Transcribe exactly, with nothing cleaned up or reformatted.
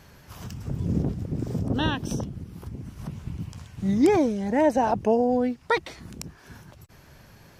Max. Yeah, there's our boy. Break.